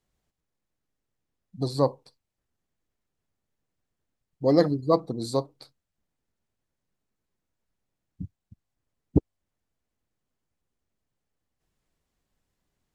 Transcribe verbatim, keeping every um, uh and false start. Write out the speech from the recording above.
بالظبط. بقول لك بالظبط بالظبط.